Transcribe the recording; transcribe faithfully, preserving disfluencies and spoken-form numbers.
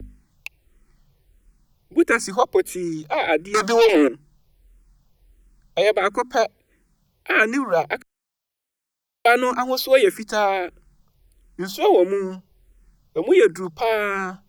Butasi hopoti a adie bi wo mu. Aye ba akopa a ne wura aka no ahoso ye fitaa. Nsuo wo mu. Emu ye duru pa.